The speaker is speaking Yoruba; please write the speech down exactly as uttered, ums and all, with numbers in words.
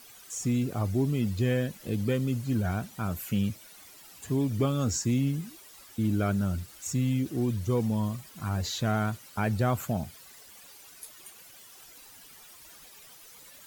tí àbómi jẹ́ ẹgbẹ́ méjìlá ààfin tí ó gbọ́ràn sí ìlànà tí ó jọmọ́ àṣà Ajáfọ̀n.